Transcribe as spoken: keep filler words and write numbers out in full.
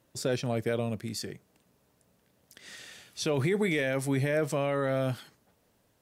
session like that on a P C. So here we have, we have our uh,